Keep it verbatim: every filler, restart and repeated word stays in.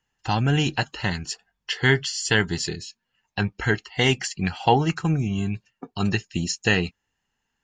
Family attends church services and partakes in Holy Communion on the feast day.